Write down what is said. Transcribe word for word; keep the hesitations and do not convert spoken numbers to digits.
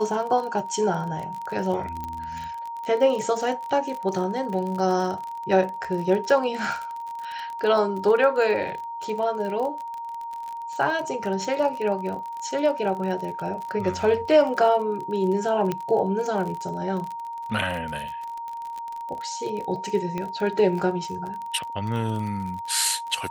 한 것 같지는 않아요. 그래서 음. 재능이 있어서 했다기보다는 뭔가 열, 그 열정이나 그런 노력을 기반으로 쌓아진 그런 실력이라고, 실력이라고 해야 될까요? 그러니까 음. 절대음감이 있는 사람 있고 없는 사람 있잖아요. 네네. 혹시 어떻게 되세요? 절대음감이신가요? 저는